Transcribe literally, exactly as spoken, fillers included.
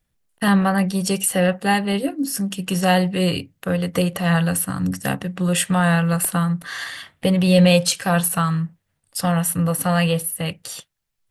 Sen bana giyecek sebepler veriyor musun ki güzel bir böyle date ayarlasan, güzel bir buluşma ayarlasan, beni bir yemeğe çıkarsan, sonrasında sana geçsek.